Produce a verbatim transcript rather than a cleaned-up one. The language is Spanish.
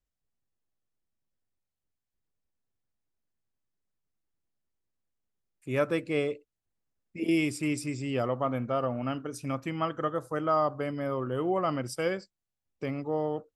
Fíjate que sí, sí, sí, sí, ya lo patentaron. Una empresa, si no estoy mal, creo que fue la B M W o la Mercedes. Tengo